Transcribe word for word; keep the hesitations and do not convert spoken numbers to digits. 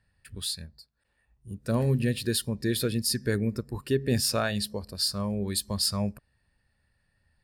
por cento. Então, diante desse contexto, a gente se pergunta por que pensar em exportação ou expansão